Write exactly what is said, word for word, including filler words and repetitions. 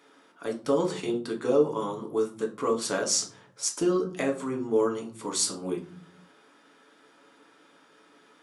I told him to go on with the process still every morning for some weeks.